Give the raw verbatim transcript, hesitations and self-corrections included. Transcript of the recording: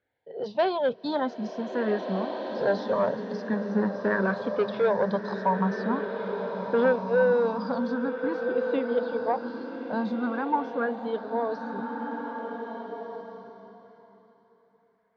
Je vais y y réfléchir sérieusement, heu, sur, heu, est-ce que je veux faire l'architecture ou d'autres formations. Je veux je veux plus essayer, tu vois? Heu, je veux vraiment choisir moi aussi.